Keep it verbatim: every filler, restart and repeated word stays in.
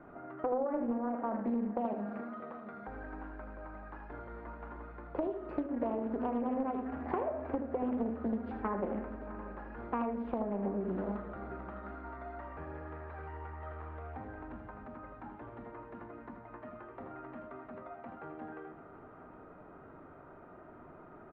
Four more of these beds. Take two beds and then like kind of put them in each other, as shown in the video.